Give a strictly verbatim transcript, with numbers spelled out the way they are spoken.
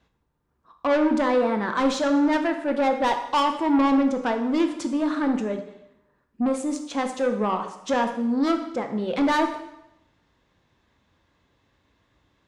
Oh, Diana, I shall never forget that awful moment if I live to be a hundred. Missus Chester Ross just looked at me, and I...